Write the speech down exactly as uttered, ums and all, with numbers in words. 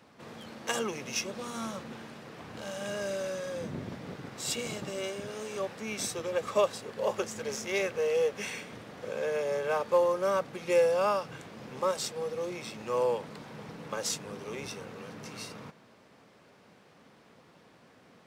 E lui dice, ma eh, siete, io ho visto delle cose vostre, siete eh, rabbonabile a Massimo Troisi. No, Massimo Troisi è un artista.